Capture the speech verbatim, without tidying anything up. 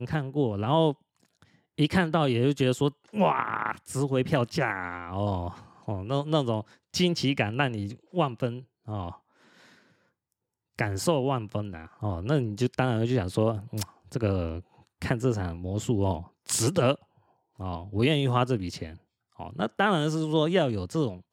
看过，然后一看到也就觉得说，哇，值回票价哦哦，那那种惊奇感让你万分哦，感受万分啊哦，那你就当然就想说，嗯，这个看这场魔术哦，值得哦，我愿意花这笔钱哦。那当然是说要有这种